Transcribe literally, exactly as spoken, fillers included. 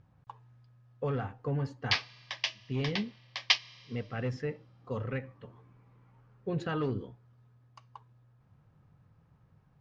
Hola, ¿cómo está? Bien, me parece correcto. Un saludo.